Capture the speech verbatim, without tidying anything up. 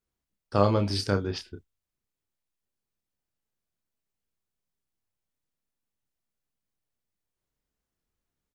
Tamamen dijitalleşti.